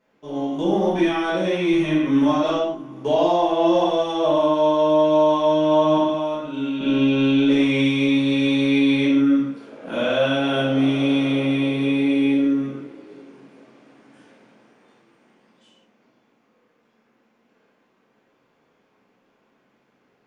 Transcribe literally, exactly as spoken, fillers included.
المغضوب عليهم ولا الضالين آمين.